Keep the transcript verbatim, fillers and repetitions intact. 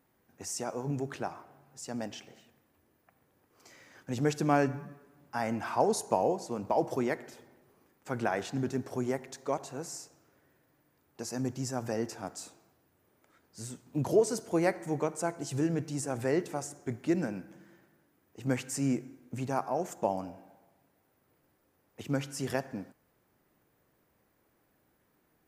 Ist ja irgendwo klar, ist ja menschlich. Und ich möchte mal einen Hausbau, so ein Bauprojekt, vergleichen mit dem Projekt Gottes, das er mit dieser Welt hat. Das ist ein großes Projekt, wo Gott sagt, ich will mit dieser Welt was beginnen. Ich möchte sie wieder aufbauen. Ich möchte sie retten.